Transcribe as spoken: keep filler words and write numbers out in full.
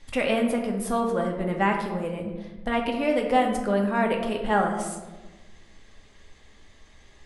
After Anzac and Sovla had been evacuated, but I could hear the guns going hard at Cape Helles.